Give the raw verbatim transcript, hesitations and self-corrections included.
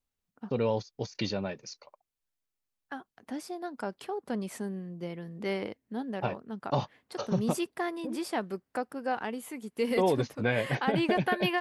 あ、それはお、お好きじゃないですか？あ、私なんか京都に住んでるんで、なんだはい。ろう、なんかあ、ちょっと身近に寺社仏閣がありすぎて、そうちょっとですね。ありがたみが